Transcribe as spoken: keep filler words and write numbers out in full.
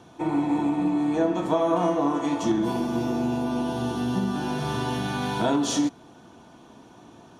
En bevar i jul. And she